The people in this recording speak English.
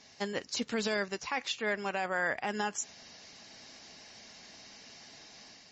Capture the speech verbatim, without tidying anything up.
and to preserve the texture and whatever, and that's